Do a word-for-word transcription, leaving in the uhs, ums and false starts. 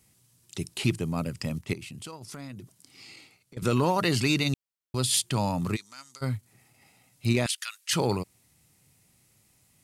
to keep them out of temptation. So, friend, if the Lord is leading you to a storm, remember He has control of